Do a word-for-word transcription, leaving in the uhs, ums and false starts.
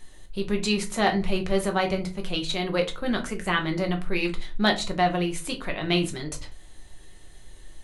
He produced certain papers of identification which Quinnox examined and approved, much to Beverly's secret amazement.